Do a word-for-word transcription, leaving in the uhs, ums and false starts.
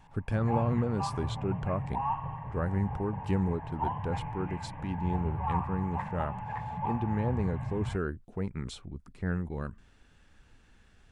For ten long minutes they stood talking, driving poor Gimlet to the desperate expedient of entering the shop and demanding a closer acquaintance with the Cairngorm.